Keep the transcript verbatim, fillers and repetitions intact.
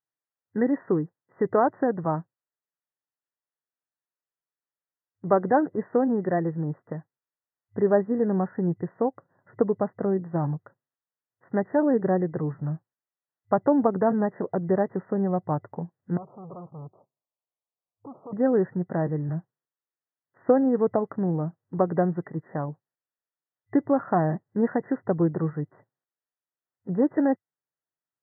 Нарисуй. Ситуация два. Богдан и Соня играли вместе. Привозили на машине песок, чтобы построить замок. Сначала играли дружно. Потом Богдан начал отбирать у Сони лопатку. Начал дрожать. «Ты все делаешь неправильно». Соня его толкнула. Богдан закричал: «Ты плохая, не хочу с тобой дружить». Дети на